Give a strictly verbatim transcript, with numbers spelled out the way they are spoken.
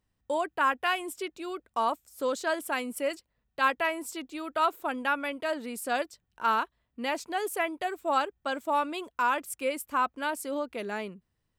O Tata institute of social sciences, Tata institute of fundamental research आ national centre for performing arts के स्थापना सेहो कयलनि।